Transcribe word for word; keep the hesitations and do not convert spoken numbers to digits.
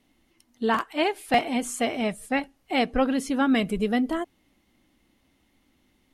La F S F è progressivamente diventata